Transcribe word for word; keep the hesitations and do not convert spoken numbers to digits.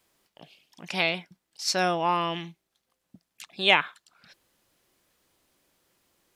Okay, so um, yeah.